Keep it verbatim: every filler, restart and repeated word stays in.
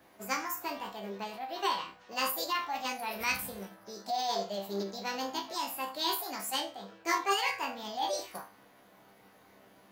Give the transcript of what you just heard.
nos damos cuenta que Don Pedro Rivera la sigue apoyando al máximo y que él definitivamente piensa que es inocente. Don Pedro también le dijo: